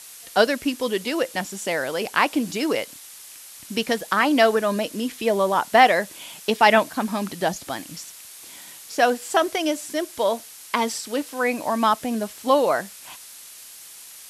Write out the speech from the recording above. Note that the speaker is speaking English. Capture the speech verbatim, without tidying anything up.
other people to do it necessarily. I can do it because I know it'll make me feel a lot better if I don't come home to dust bunnies. So something as simple as Swiffering or mopping the floor